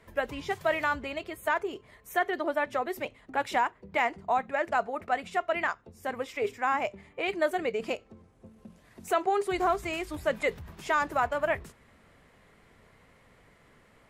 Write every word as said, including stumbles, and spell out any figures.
प्रतिशत परिणाम देने के साथ ही सत्र दो हज़ार चौबीस में कक्षा टेंथ और ट्वेल्थ का बोर्ड परीक्षा परिणाम सर्वश्रेष्ठ रहा है। एक नजर में देखें। संपूर्ण सुविधाओं से सुसज्जित शांत वातावरण,